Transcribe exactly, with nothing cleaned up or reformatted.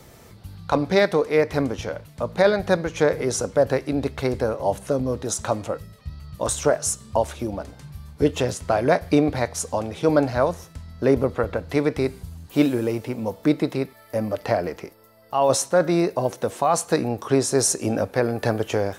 Compared to air temperature, apparent temperature is a better indicator of thermal discomfort or stress of human, which has direct impacts on human health, labor productivity, heat-related morbidity, and mortality. Our study of the faster increases in apparent temperature